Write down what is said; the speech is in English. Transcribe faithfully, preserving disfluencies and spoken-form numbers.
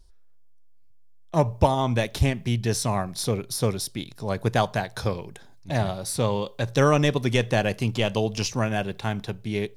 a bomb that can't be disarmed, so to, so to speak, like without that code. Okay. Uh, so if they're unable to get that, I think, yeah, they'll just run out of time to be